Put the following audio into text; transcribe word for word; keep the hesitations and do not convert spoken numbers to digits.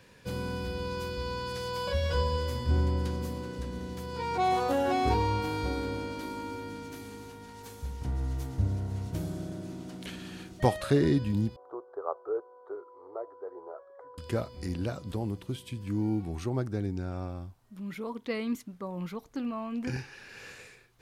Portrait d'une hypnothérapeute, Magdalena Kubica est là dans notre studio. Bonjour Magdalena. Bonjour James, bonjour tout le monde.